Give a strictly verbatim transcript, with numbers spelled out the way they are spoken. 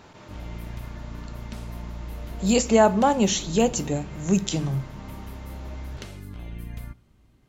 если обманешь я тебя выкину